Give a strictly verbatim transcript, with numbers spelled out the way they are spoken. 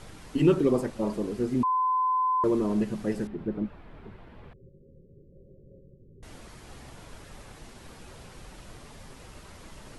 Y no te lo vas a acabar solo, o sea, es una bandeja paisa completamente.